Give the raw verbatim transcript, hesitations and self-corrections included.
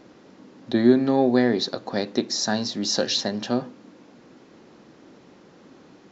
do you know where is Aquatic Science Research Centre